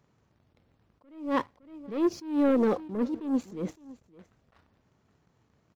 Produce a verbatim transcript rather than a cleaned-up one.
これが練習用の模擬テニスです。